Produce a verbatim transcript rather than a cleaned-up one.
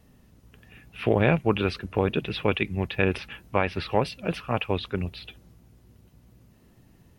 Vorher wurde das Gebäude des heutigen Hotels Weißes Ross als Rathaus genutzt.